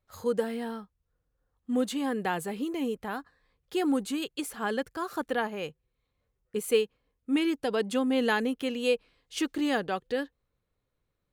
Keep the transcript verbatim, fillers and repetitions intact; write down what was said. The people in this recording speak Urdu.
خدایا! مجھے اندازہ ہی نہیں تھا کہ مجھے اس حالت کا خطرہ ہے۔ اسے میری توجہ میں لانے کے لیے شکریہ، ڈاکٹر۔